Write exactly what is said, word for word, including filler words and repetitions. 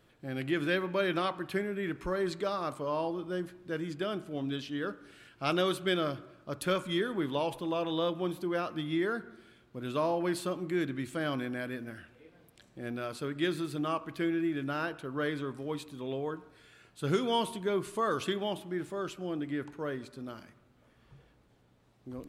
And it gives everybody an opportunity to praise God for all that they've that He's done for them this year. I know it's been a, a tough year. We've lost a lot of loved ones throughout the year, but there's always something good to be found in that, isn't there? And uh, so it gives us an opportunity tonight to raise our voice to the Lord. So who wants to go first? Who wants to be the first one to give praise tonight?